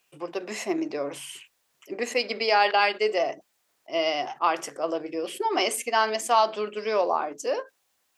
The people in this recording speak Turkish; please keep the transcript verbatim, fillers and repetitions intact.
Burada büfe mi diyoruz? Büfe gibi yerlerde de e, artık alabiliyorsun ama eskiden mesela durduruyorlardı.